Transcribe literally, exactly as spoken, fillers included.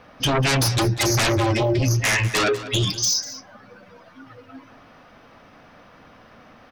Students with disabilities and their peers.